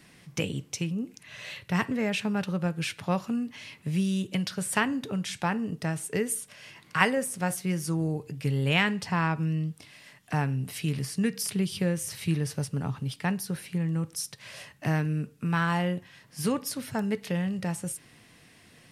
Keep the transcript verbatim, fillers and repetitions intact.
Dating. Da hatten wir ja schon mal drüber gesprochen, wie interessant und spannend das ist. Alles, was wir so gelernt haben, ähm, vieles Nützliches, vieles, was man auch nicht ganz so viel nutzt, ähm, mal so zu vermitteln, dass es